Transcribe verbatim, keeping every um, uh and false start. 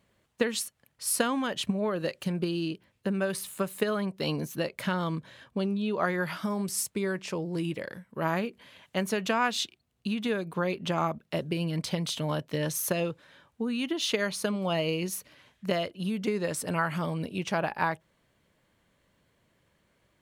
There's so much more that can be the most fulfilling things that come when you are your home's spiritual leader, right? And so, Josh, you do a great job at being intentional at this. So will you just share some ways that you do this in our home, that you try to act